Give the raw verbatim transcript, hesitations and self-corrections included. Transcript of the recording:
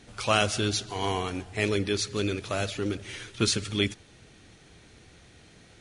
classes on handling discipline in the classroom, and specifically